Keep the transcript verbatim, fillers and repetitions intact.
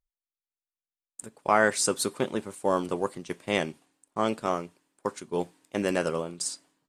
The choir subsequently performed the work in Japan, Hong Kong, Portugal, and the Netherlands.